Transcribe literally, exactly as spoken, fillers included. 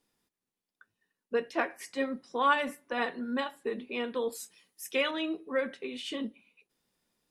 The text implies that method handles scaling, rotation,